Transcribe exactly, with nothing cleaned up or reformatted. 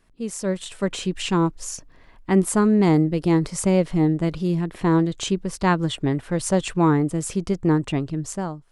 He searched for cheap shops, and some men began to say of him that he had found a cheap establishment for such wines as he did not drink himself.